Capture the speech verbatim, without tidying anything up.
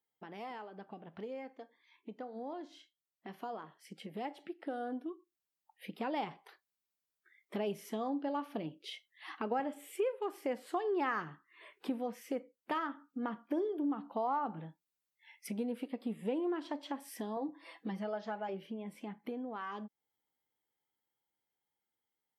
amarela, da cobra preta. Então, hoje, é falar, se estiver te picando, fique alerta. Traição pela frente. Agora, se você sonhar que você está matando uma cobra, significa que vem uma chateação, mas ela já vai vir assim atenuada.